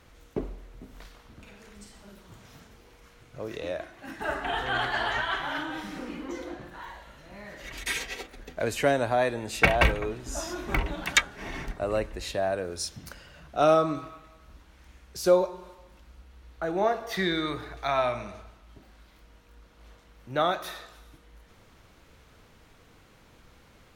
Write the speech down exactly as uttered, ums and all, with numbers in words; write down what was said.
Oh, yeah. I was trying to hide in the shadows. I like the shadows. Um, so I want to um, not